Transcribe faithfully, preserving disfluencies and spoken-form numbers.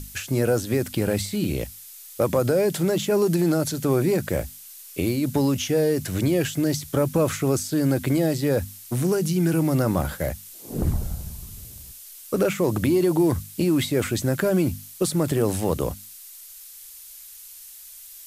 внешней разведки России попадает в начало двенадцатого века и получает внешность пропавшего сына князя Владимира Мономаха. Подошел к берегу и, усевшись на камень, посмотрел в воду.